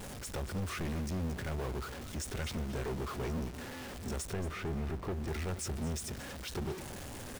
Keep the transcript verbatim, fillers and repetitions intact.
столкнувшие людей на кровавых и страшных дорогах войны, заставившие мужиков держаться вместе, чтобы